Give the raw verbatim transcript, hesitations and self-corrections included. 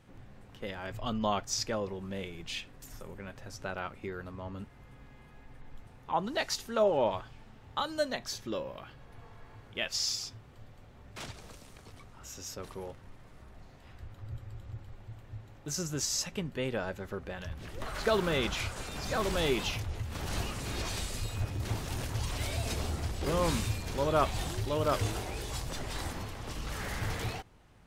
Okay, I've unlocked Skeletal Mage, so we're gonna test that out here in a moment. On the next floor! On the next floor! Yes! This is so cool. This is the second beta I've ever been in. Skeletal Mage! Skeletal Mage! Boom! Blow it up! Blow it up!